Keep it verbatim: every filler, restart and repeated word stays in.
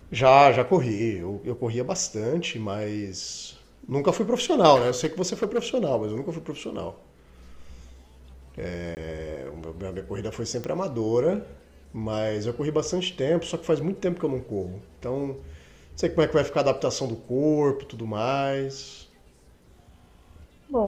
Já, já corri. Eu, eu corria bastante, mas nunca fui profissional, né? Eu sei que você foi profissional, mas eu nunca fui profissional. É, a minha corrida foi sempre amadora, mas eu corri bastante tempo, só que faz muito tempo que eu não corro. Então, não sei como é que vai ficar a adaptação do corpo e tudo mais. Bom,